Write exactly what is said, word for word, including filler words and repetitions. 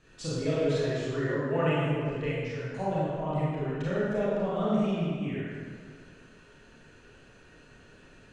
So the others at his rear, warning him of the danger and calling upon him to return, fell upon unheeding ear.